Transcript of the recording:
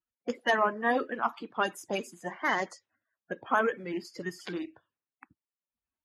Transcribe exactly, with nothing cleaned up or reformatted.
If there are no unoccupied spaces ahead, the pirate moves to the sloop.